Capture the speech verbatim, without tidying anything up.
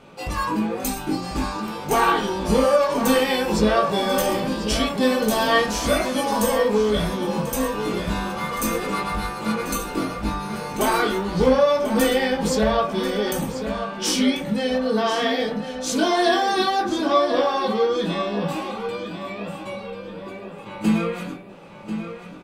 While your whirlwinds out there, treat them like circle over you. While your whirlwinds out there, treat them like snapping all over you.